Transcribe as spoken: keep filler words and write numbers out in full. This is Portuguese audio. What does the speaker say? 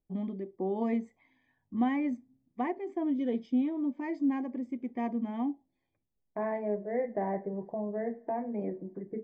mundo depois, mas vai pensando direitinho, não faz nada precipitado, não. Ah, é verdade, eu vou conversar mesmo, porque